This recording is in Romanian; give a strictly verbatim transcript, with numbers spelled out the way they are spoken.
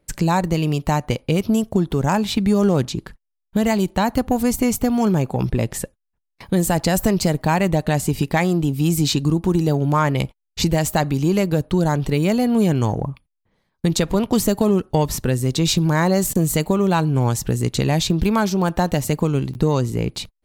clar delimitate etnic, cultural și biologic. În realitate, povestea este mult mai complexă. Însă această încercare de a clasifica indivizii și grupurile umane și de a stabili legătura între ele nu e nouă. Începând cu secolul optsprezece și mai ales în secolul al nouăsprezecelea și în prima jumătate a secolului douăzeci,